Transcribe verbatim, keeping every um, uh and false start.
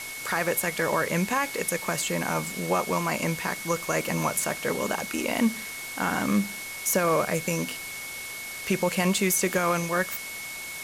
private sector or impact. It's a question of what will my impact look like and what sector will that be in. Um, so I think people can choose to go and work